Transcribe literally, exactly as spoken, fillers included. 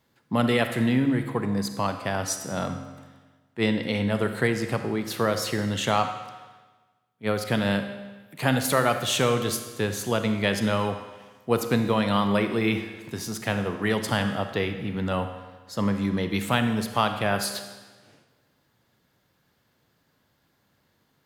Monday afternoon, recording this podcast. Um, been another crazy couple weeks for us here in the shop. We always kind of kind of start off the show just, just letting you guys know what's been going on lately. This is kind of the real-time update, even though some of you may be finding this podcast